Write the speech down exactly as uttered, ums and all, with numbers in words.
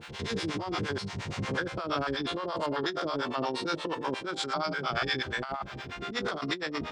No, no, esta, esta emisora favorita de baloncesto profesional de la N B A y también